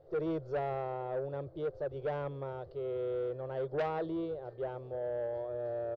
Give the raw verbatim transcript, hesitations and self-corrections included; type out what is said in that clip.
Caratterizza un'ampiezza di gamma che non ha eguali, abbiamo eh,